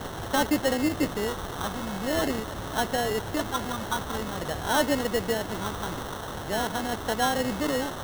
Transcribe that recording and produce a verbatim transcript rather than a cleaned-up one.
ಸಾಕಿತರ ನಿಂತಿತ್ತು ಅದನ್ನು ನೋಡಿ ಆತ ಎಸ್ಕೇಪ್ ಆಗುವಂತ ಟ್ರೈ ಮಾಡಿದ. ಆಗ ನಡೆದದ್ದೇ ಆತ ಮಾತನಾಡಿದ. ಹಣ ತಗಾರರಿದ್ದರೆ